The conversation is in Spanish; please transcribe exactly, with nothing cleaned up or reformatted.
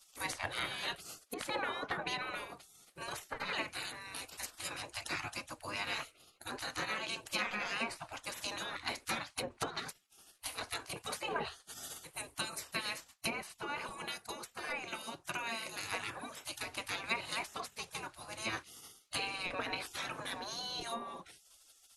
pues ganar. Y si no, también uno no sale tan excesivamente caro que tú pudieras contratar a alguien que haga eso, porque si no, estar en todas es bastante imposible. Entonces, esto es una cosa y lo otro es la, la música, que tal vez eso sí que lo podría eh, manejar un amigo